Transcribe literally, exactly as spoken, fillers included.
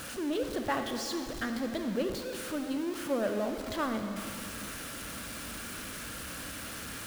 I've made the badger soup and have been waiting for you for a long time.